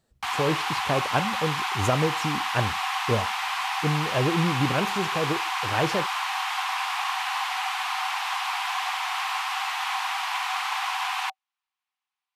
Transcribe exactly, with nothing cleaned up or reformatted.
Feuchtigkeit an und sammelt sie an. Ja. In, also in die, die Brandflüssigkeit reichert.